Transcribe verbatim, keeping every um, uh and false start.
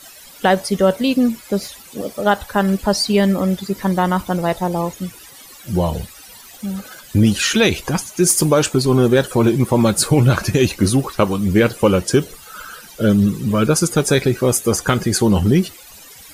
bleibt sie dort liegen, das Rad kann passieren und sie kann danach dann weiterlaufen. Wow. Ja. Nicht schlecht. Das ist zum Beispiel so eine wertvolle Information, nach der ich gesucht habe und ein wertvoller Tipp, ähm, weil das ist tatsächlich was, das kannte ich so noch nicht.